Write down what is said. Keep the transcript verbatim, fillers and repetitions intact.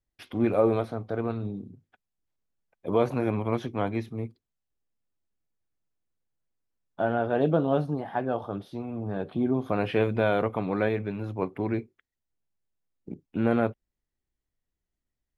مش طويل قوي مثلا تقريبا، وزن غير متناسق مع جسمي. انا غالبا وزني حاجة وخمسين كيلو، فانا شايف ده رقم قليل بالنسبة لطولي. ان انا